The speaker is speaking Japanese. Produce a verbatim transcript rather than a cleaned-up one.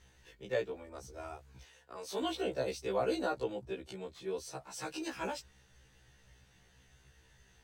みたいと思いますが、あの、その人に対して悪いなと思ってる気持ちをさ、先に晴らし